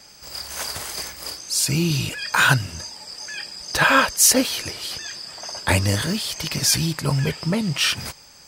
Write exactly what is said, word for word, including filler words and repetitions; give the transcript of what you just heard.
Sieh an! Tatsächlich! Eine richtige Siedlung mit Menschen.